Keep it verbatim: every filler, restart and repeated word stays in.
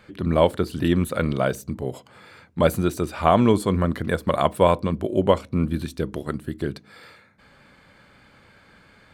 im Lauf des Lebens einen Leistenbruch. Meistens ist das harmlos und man kann erstmal abwarten und beobachten, wie sich der Bruch entwickelt.